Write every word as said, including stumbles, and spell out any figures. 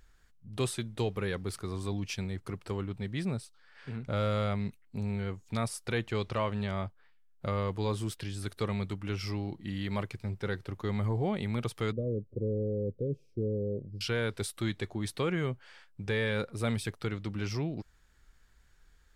досить добре, я би сказав, залучений в криптовалютний бізнес. Mm-hmm. Е, в нас третього травня е, була зустріч з акторами дубляжу і маркетинг-директоркою Мегого, і ми розповідали про те, що вже тестують таку історію, де замість акторів дубляжу